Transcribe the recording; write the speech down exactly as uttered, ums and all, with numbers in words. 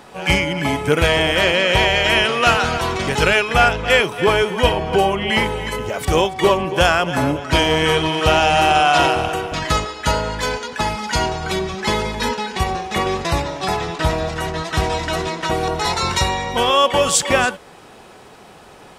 Είναι τρέλα και τρέλα έχω εγώ πολύ, γι' αυτό κοντά μου έλα. Όπως κα...